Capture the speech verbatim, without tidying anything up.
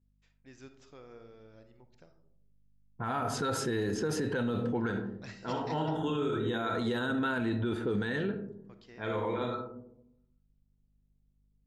Les autres euh, animaux que t'as? Ah, ça c'est ça c'est un autre problème. En- entre eux, il y a, il y a un mâle et deux femelles. Ok. Alors là,